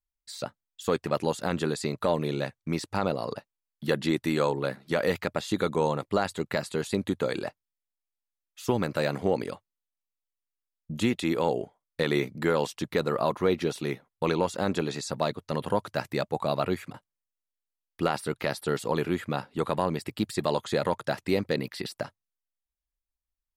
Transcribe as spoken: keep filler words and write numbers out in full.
soittivat Los Angelesiin kauniille Miss Pamelalle ja G T O:lle ja ehkäpä Chicagoon Plastercastersin tytöille. Suomentajan huomio. G T O, eli Girls Together Outrageously, oli Los Angelesissa vaikuttanut rocktähtiä pokaava ryhmä. Plastercasters oli ryhmä, joka valmisti kipsivaloksia rocktähtien peniksistä.